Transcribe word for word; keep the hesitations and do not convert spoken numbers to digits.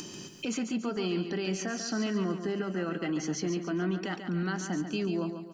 Ese tipo de empresas son el modelo de organización económica más antiguo